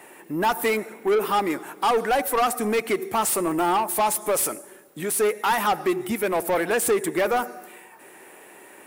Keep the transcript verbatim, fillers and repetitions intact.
Nothing will harm you. I would like for us to make it personal now, first person. You say, I have been given authority. Let's say it together.